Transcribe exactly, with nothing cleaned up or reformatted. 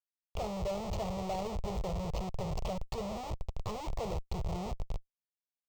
and then finalize this energy constructively and collectively